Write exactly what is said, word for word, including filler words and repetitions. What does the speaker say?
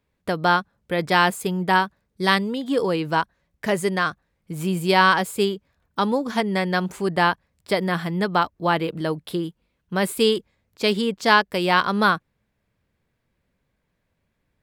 ꯇꯕ ꯄ꯭ꯔꯖꯥꯁꯤꯡꯗ ꯂꯥꯟꯃꯤꯒꯤ ꯑꯣꯏꯕ ꯈꯖꯅꯥ ꯖꯤꯖ꯭ꯌ ꯑꯁꯤ ꯑꯃꯨꯛ ꯍꯟꯅ ꯅꯝꯐꯨꯗ ꯆꯠꯅꯍꯟꯅꯕ ꯋꯥꯔꯦꯞ ꯂꯧꯈꯤ, ꯃꯁꯤ ꯆꯍꯤꯆꯥ ꯀꯌꯥ ꯑꯃ